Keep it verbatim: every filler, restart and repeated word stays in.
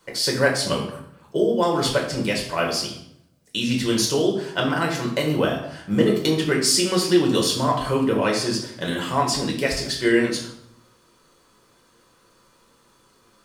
cigarette smoke, all while respecting guest privacy. Easy to install and manage from anywhere, Minute integrates seamlessly with your smart home devices and enhancing the guest experience